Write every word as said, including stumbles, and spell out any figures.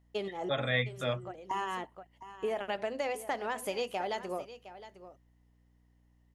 en la luz, en el Correcto. celular, y de repente ves esta nueva serie que habla tipo